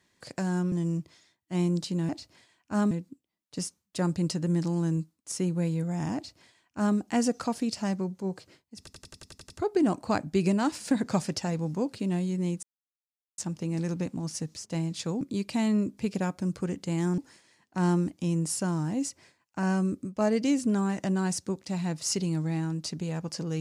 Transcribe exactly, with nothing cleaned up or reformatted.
um, and and you know, um, just jump into the middle and see where you're at. Um, as a coffee table book, it's probably not quite big enough for a coffee table book. You know, you need something a little bit more substantial. You can pick it up and put it down um, in size, um, but it is ni- a nice book to have sitting around to be able to leave